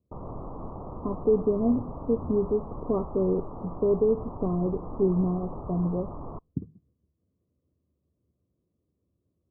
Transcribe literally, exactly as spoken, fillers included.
After dinner, refuses to cooperate and further decide she is not expendable.